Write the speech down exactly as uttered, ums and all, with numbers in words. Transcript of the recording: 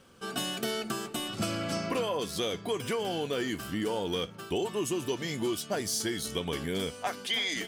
Prosa, cordiona e viola, todos os domingos às seis da manhã, aqui